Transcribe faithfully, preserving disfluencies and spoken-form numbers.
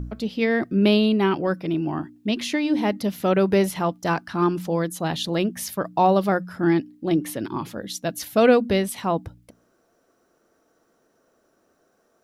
to hear may not work anymore. Make sure you head to photobizhelp.com forward slash links for all of our current links and offers. That's photobizhelp.